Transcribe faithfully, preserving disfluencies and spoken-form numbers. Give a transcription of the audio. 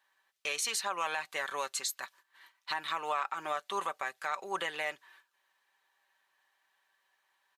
Ei siis halua lähteä Ruotsista. Hän haluaa anoa turvapaikkaa uudelleen,